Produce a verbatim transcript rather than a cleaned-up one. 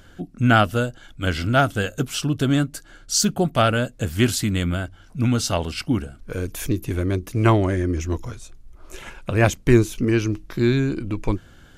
Nada, mas nada absolutamente, se compara a ver cinema numa sala escura. Uh, definitivamente não é a mesma coisa. Aliás, penso mesmo que, do ponto